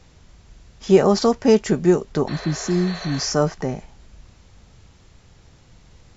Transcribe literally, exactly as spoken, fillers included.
he also paid tribute to officers who served there